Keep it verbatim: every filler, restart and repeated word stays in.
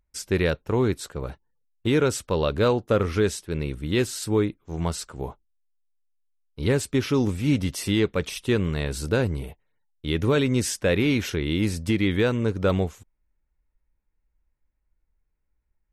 монастыря Троицкого и располагал торжественный въезд свой в Москву. Я спешил видеть сие почтенное здание, едва ли не старейшее из деревянных домов